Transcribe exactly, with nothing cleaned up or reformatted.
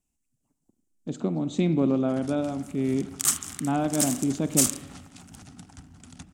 Es como un símbolo, la verdad, aunque nada garantiza que al